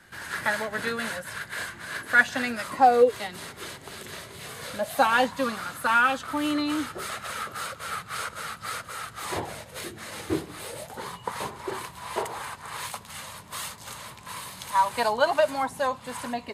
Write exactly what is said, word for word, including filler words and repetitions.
kind of what we're doing is freshening the coat and massage, doing a massage cleaning. I'll get a little bit more soap just to make it